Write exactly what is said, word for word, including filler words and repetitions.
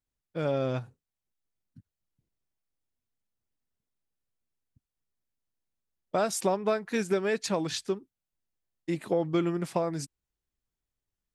Ee, Ben Slam Dunk'ı izlemeye çalıştım. İlk on bölümünü falan izledim.